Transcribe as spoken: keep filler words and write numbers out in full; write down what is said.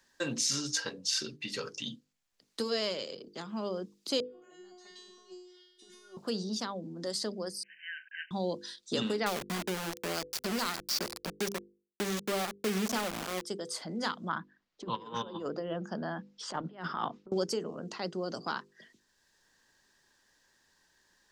认知层次比较低。对，然后这种人呢，他就会就是会影响我们的生活质量，然后也会让我们这个成长，就是说会影响我们的这个成长嘛。就比如说，有的人可能想变好，如果这种人太多的话。